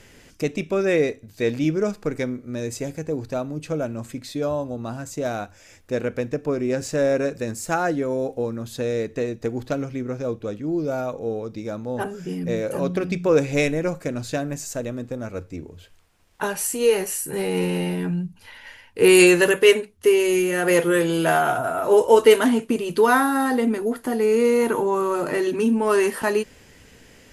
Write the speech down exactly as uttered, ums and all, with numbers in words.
¿Qué tipo de, de libros? Porque me decías que te gustaba mucho la no ficción o más hacia, de repente podría ser de ensayo o no sé, ¿te, te gustan los libros de autoayuda o digamos También, eh, otro también. tipo de géneros que no sean necesariamente narrativos? Así es. eh, eh, de repente, a ver, la- o, o temas espirituales, me gusta leer, o el mismo de